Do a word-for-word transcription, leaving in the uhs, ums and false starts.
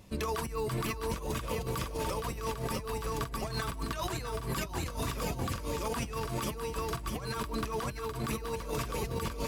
Do yo yo yo yo do yo yo yo wanna do yo yo yo do yo yo yo wanna do yo yo yo